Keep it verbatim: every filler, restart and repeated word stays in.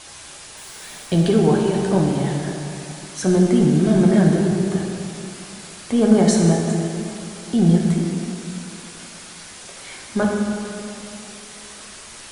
En gråhet omger henne, som en dimma men ändå inte. Det är mer som ett ingenting. Man